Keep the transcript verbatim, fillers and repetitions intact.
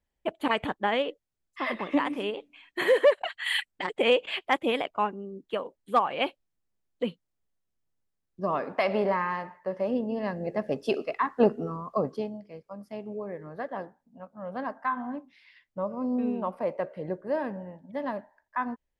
Đẹp trai thật đấy. Sao mà đã thế, đã thế đã thế lại còn kiểu giỏi ấy. Đỉnh. Giỏi, tại vì là tôi thấy hình như là người ta phải chịu cái áp lực nó ở trên cái con xe đua rồi, nó rất là nó, nó rất là căng ấy, nó ừ. nó phải tập thể lực rất là rất là căng.